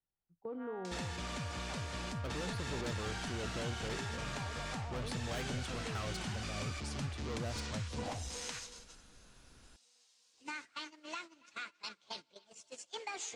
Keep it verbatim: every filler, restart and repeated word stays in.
كله A glimpse of the river through a dull gateway, where some wagons were housed for the night, seemed to arrest my thoughts. Nach einem langen Tag beim Camping ist es immer schön.